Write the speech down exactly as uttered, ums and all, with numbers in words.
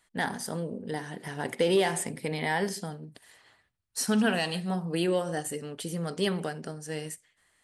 nada, son la- las bacterias en general son, son organismos vivos de hace muchísimo tiempo, entonces